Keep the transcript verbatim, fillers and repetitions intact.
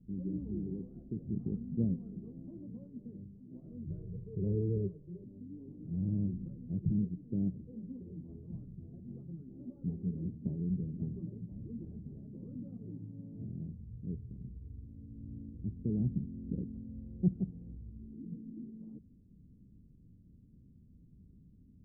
Right. There he is. Oh, all kinds of stuff. Not going to fall in there. Oh, that's fun. I'm still laughing. Joke.